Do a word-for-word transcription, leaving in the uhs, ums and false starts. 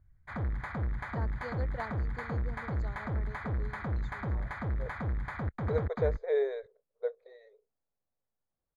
ताकि अगर ट्रैकिंग के लिए भी हमें जाना पड़े तो कोई इशू ना हो। मतलब कुछ ऐसे मतलब कि